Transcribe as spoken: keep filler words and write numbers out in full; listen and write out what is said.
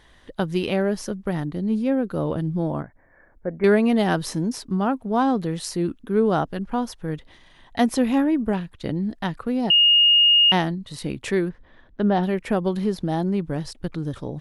of the heiress of Brandon a year ago and more, but during an absence Mark Wilder's suit grew up and prospered, and Sir Harry Bracton acquiesced. And, to say truth, the matter troubled his manly breast but little.